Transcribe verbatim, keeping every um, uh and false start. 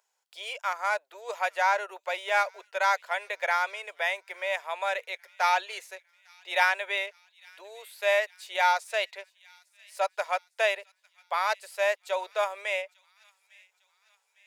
की अहाँ दू हजार रुपैआ उत्तराखण्ड ग्रामीण बैङ्कमे हमर एकतालीस, तिरानबे, दू सए छियासठि, सतहत्तरि, पाँच सए चौदहमे